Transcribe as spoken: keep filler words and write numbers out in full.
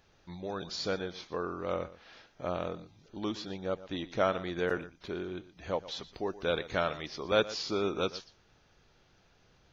more incentives for uh, uh, loosening up the economy there to, to help support that economy. So that's uh, that's